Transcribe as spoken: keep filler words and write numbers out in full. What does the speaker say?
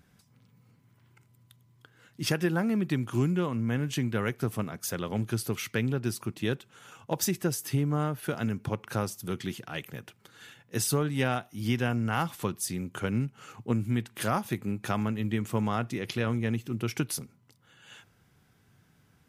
Ich hatte lange mit dem Gründer und Managing Director von Acceleron, Christoph Spengler, diskutiert, ob sich das Thema für einen Podcast wirklich eignet. Es soll ja jeder nachvollziehen können und mit Grafiken kann man in dem Format die Erklärung ja nicht unterstützen.